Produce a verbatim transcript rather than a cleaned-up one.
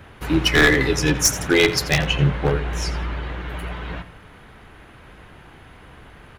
feature is its three expansion ports.